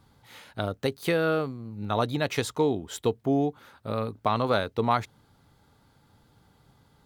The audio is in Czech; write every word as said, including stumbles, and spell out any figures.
Teď naladí na českou stopu pánové Tomáš